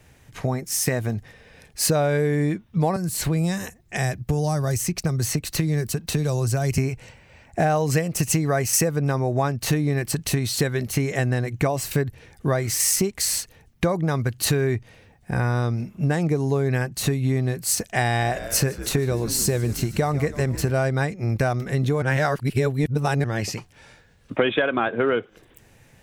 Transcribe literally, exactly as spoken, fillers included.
point seven. So Modern Swinger at Bulli, race six, number six, two units at two dollars eighty. Al's Entity, race seven, number one, two units at two dollars seventy. And then at Gosford, race six, dog number two, um, Nanga Luna, two units at two dollars seventy. Go and get them today, mate, and um, enjoy the hour of racing. Appreciate it, mate. Hooroo.